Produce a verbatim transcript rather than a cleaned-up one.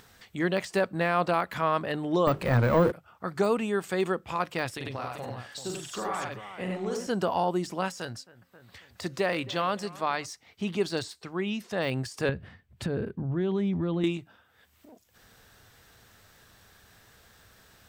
your next step now dot com and look at it, or or go to your favorite podcasting platform, subscribe, and listen to all these lessons. Today, John's advice, he gives us three things to, to really, really